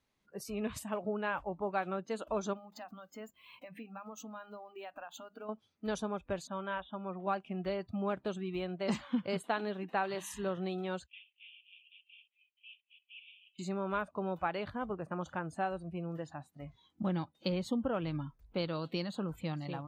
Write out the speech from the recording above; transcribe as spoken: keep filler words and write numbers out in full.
si no es alguna o pocas noches o son muchas noches, en fin, vamos sumando un día tras otro, no somos personas, somos Walking Dead, muertos vivientes, están irritables los niños, muchísimo más como pareja porque estamos cansados, en fin, un desastre. Bueno, es un problema, pero tiene solución, sí. El